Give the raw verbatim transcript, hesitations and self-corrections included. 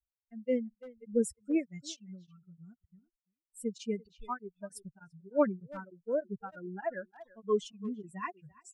And then it was clear that she no longer loved him, since she had departed thus without a warning, without a word, without a letter, although she knew his address.